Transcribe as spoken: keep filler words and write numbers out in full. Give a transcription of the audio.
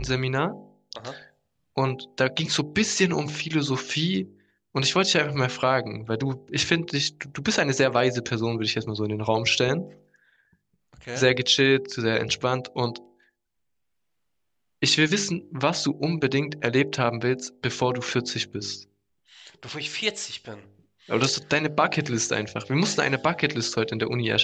ein Seminar Aha. und da ging es so ein bisschen um Philosophie und ich wollte dich einfach mal fragen, weil du, ich finde dich, du, du bist eine sehr weise Person, würde ich jetzt mal so in den Raum stellen. Okay. Sehr gechillt, sehr entspannt und ich will wissen, was du unbedingt erlebt haben willst, bevor du vierzig bist. Bevor ich vierzig bin? Aber das ist deine Bucketlist einfach. Wir mussten eine Bucketlist heute in der Uni er